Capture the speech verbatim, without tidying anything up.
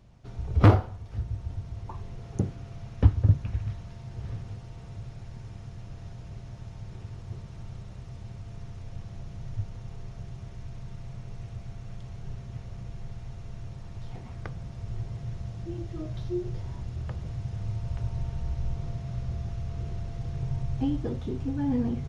Aí, little cutie, what a nice